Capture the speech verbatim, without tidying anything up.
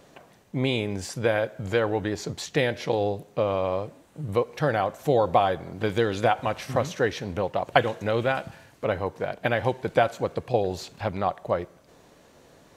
means that there will be a substantial uh, vote turnout for Biden, that there's that much frustration mm-hmm. built up. I don't know that, but I hope that. And I hope that that's what the polls have not quite